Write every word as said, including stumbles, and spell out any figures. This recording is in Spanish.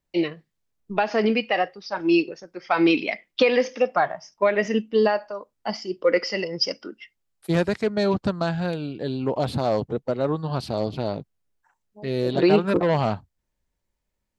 Cena. Vas a invitar a tus amigos, a tu familia. ¿Qué les preparas? ¿Cuál es el plato así por excelencia tuyo? Fíjate que me gusta más el, el- los asados, preparar unos asados, o sea, eh, la carne Rico. roja.